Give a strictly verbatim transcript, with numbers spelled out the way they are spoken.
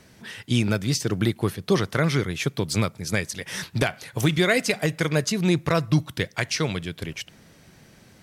И на двести рублей кофе тоже. Транжира еще тот знатный, знаете ли. Да, выбирайте альтернативные продукты. О чем идет речь?